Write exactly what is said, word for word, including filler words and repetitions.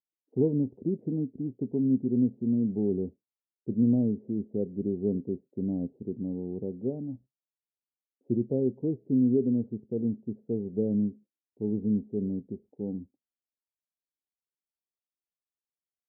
словно скрученный приступом непереносимой боли, поднимающаяся от горизонта стена очередного урагана, черепа и кости неведомых исполинских созданий, полузанесенные песком.